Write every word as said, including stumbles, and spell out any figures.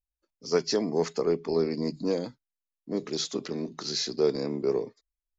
Затем, во второй половине дня, мы приступим к заседаниям Бюро.